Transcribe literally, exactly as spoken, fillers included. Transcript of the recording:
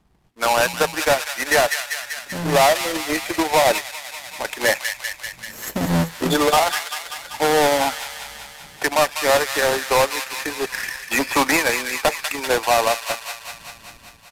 Não é desabrigado, ilhado. Uhum. Lá no início do vale, Maquiné. Uhum. E lá oh, tem uma senhora que é idosa e precisa de insulina, e não está conseguindo levar lá, tá?